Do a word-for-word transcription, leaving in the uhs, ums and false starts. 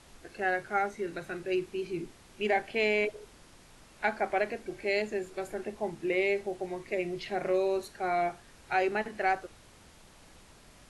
Es que acá sí es bastante difícil. Mira que acá para que tú quedes es bastante complejo, como que hay mucha rosca, hay maltrato.